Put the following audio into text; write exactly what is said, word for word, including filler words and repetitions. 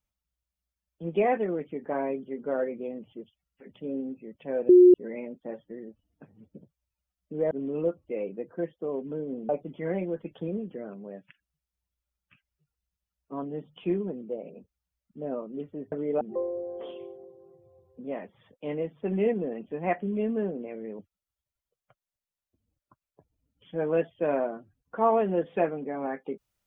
And gather with your guides, your guardians, your teams, your totems, your ancestors. You have the Muluk Day, the crystal moon, like the journey with the Kini drum with. On this Chulin Day. No, this is the real. Yes, and it's the new moon. So happy new moon, everyone. So let's uh, call in the seven galactic